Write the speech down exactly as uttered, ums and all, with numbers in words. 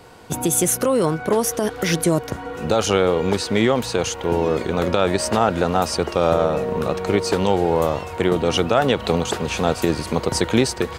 Вместе с сестрой он просто ждет. Даже мы смеемся, что иногда весна для нас – это открытие нового периода ожидания, потому что начинают ездить мотоциклисты.